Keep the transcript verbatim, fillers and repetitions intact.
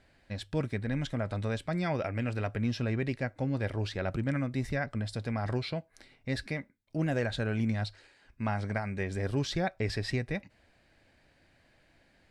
Es porque tenemos que hablar tanto de España, o al menos de la península ibérica, como de Rusia. La primera noticia con este tema ruso es que una de las aerolíneas más grandes de Rusia, ese siete,